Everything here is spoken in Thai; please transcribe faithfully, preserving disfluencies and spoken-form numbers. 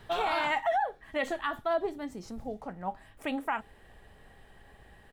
เดี๋ยวชุด after พี่จะเป็นสีชมพูขนนกฟริ้งฟรัง